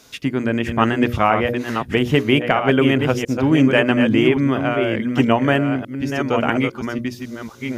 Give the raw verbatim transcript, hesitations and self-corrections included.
Und eine spannende Frage, welche Weggabelungen hast du in deinem Leben äh, genommen, bis du dort angekommen bist?